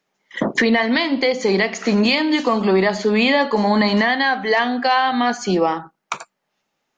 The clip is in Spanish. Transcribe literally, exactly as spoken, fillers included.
Finalmente se irá extinguiendo y concluirá su vida como una enana blanca masiva.